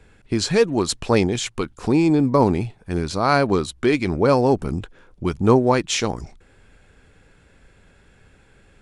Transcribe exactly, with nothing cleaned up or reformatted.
His head was plainish but clean and bony, and his eye was big and well opened, with no white showing.